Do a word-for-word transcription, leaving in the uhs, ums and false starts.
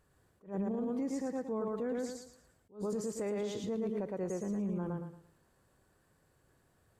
Tramonti's headquarters was the Sage Delicatessen in Man.